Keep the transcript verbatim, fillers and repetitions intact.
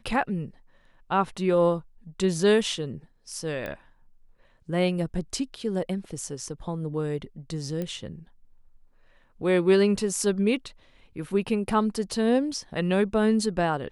Captain, after your desertion, sir," laying a particular emphasis upon the word desertion. "We're willing to submit if we can come to terms and no bones about it.